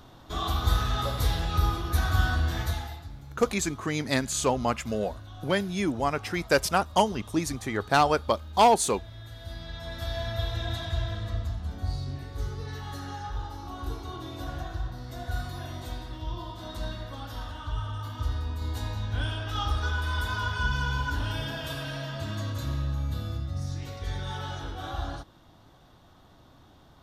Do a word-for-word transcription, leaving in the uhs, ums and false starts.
cookies and cream, and so much more. When you want a treat that's not only pleasing to your palate, but also